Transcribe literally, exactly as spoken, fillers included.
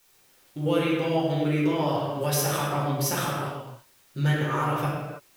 ورضاهم رضاه وسخطهم سخطه. من عرف